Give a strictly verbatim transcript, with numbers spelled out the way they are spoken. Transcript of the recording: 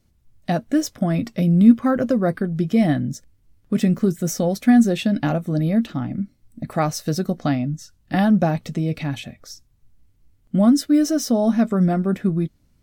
At this point, a new part of the record begins, which includes the soul's transition out of linear time, across physical planes, and back to the Akashics. Once we as a soul have remembered who we